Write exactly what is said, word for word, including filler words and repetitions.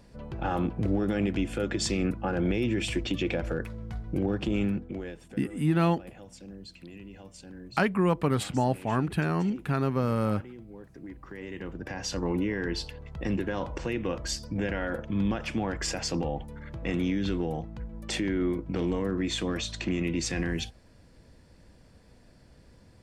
um, we're going to be focusing on a major strategic effort, working with you know health centers, community health centers. I grew up in a small farm town, kind of a work that we've created over the past several years, and developed playbooks that are much more accessible and usable to the lower resourced community centers.